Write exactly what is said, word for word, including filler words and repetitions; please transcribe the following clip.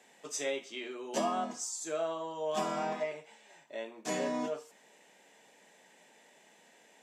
We'll take you up so high and get the